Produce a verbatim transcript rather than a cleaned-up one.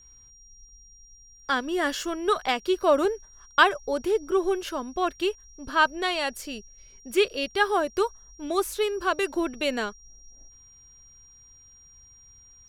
আমি আসন্ন একিকরণ আর অধিগ্রহণ সম্পর্কে ভাবনায় আছি যে এটা হয়তো মসৃণভাবে ঘটবে না।